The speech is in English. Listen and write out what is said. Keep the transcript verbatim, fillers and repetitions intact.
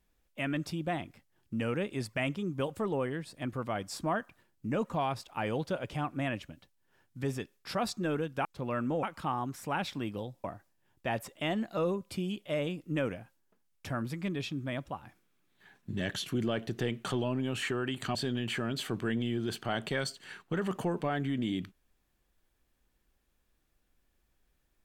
M and T Bank. Nota is banking built for lawyers and provides smart, no-cost I O L T A account management. Visit trustnota dot com to learn more. .com slash legal. That's N O T A Nota. Terms and conditions may apply. Next, we'd like to thank Colonial Surety Company and Insurance for bringing you this podcast. Whatever court bond you need,